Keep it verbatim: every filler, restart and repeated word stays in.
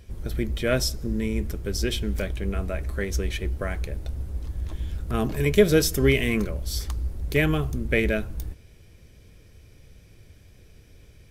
because we just need the position vector, not that crazily shaped bracket. Um, and it gives us three angles: gamma, beta,